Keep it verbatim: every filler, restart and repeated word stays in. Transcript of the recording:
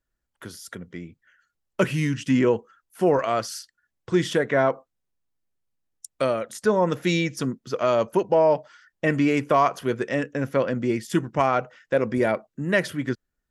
because it's going to be a huge deal for us. Please check out uh, still on the feed some uh, football N B A thoughts. We have the N F L N B A Super Pod that'll be out next week as